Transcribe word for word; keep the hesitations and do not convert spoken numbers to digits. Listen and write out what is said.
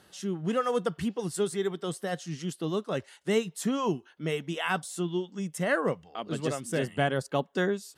We don't know what the people associated with those statues used to look like. They too may be absolutely terrible. Uh, but is what just, I'm saying. Just better sculptors.